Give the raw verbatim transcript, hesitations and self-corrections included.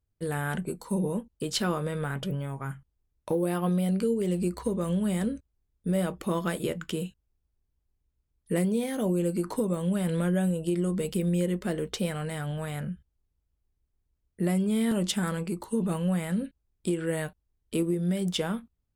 laro kikopo i cawa me mato nyuka. Oweko mingi owilo kikopo angwen me apoka itgi. Lanyero owilo kikopo angwen ma rangigi lube ki miti pa lutinone angwen. Lanyero ocano kikopo angwen i rek i wi meja